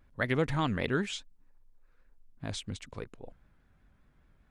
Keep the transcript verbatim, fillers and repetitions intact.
"Regular town raiders?" asked Mister Claypool.